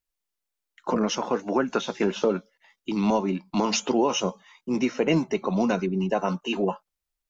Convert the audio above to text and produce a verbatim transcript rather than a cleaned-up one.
con los ojos vueltos hacia el sol, inmóvil, monstruoso, indiferente como una divinidad antigua.